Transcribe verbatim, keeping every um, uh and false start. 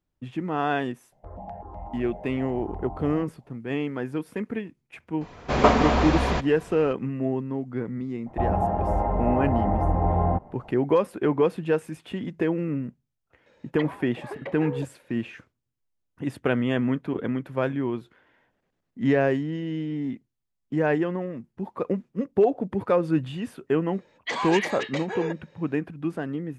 demais. E eu tenho, eu canso também, mas eu sempre, tipo, procuro seguir essa monogamia, entre aspas, com animes. Porque eu gosto, eu gosto de assistir e ter um, e ter um fecho, assim, ter um desfecho. Isso pra mim é muito, é muito valioso. E aí, e aí eu não, por ca- um, um pouco por causa disso, eu não tô, sa- não tô muito por dentro dos animes